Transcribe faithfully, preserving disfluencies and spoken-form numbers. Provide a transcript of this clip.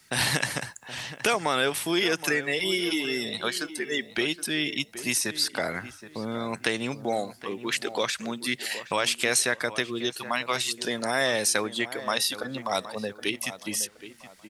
Então, mano, eu fui, eu treinei. Hoje eu treinei peito e, e tríceps, cara. Foi um treininho bom. Eu gosto, eu gosto muito de. Eu acho que essa é a categoria que eu mais gosto de treinar. É essa. É o dia que eu mais fico animado, quando é peito e tríceps.